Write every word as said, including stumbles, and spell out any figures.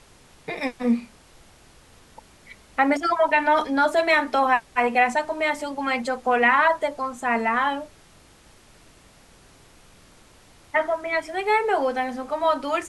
Mm, A mí eso como que no, no se me antoja, de que esa combinación como de chocolate con salado. Las combinaciones que a mí me gustan, que son como dulces.